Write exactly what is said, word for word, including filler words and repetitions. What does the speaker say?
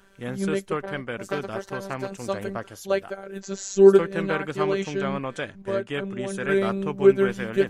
옌스 스톨텐베르그 나토 사무총장이 밝혔습니다. 스톨텐베르그 사무총장은 어제 벨기에 브뤼셀의 나토 본부에서 열린